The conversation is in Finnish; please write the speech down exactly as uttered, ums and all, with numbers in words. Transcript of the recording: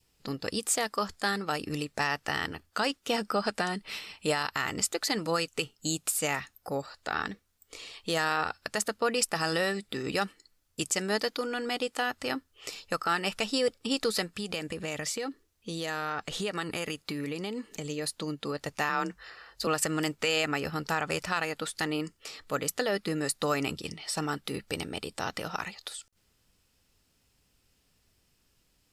tunto itseä kohtaan vai ylipäätään kaikkea kohtaan, ja äänestyksen voitti itseä kohtaan. Ja tästä podistahan löytyy jo itsemyötätunnon meditaatio, joka on ehkä hitusen pidempi versio ja hieman erityylinen. Eli jos tuntuu, että tämä on sulla semmoinen teema, johon tarvit harjoitusta, niin podista löytyy myös toinenkin samantyyppinen meditaatioharjoitus.